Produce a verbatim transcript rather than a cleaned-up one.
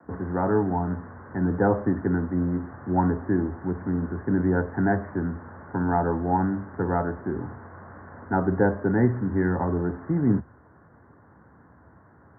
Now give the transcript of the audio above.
This is router one, and the Delphi is going to be one to two, which means it's going to be our connection from router one to router two. Now the destination here are the receiving